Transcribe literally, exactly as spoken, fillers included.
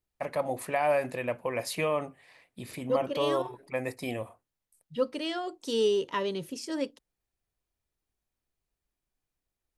estar camuflada entre la población y Yo filmar todo creo, clandestino. yo creo que a beneficio de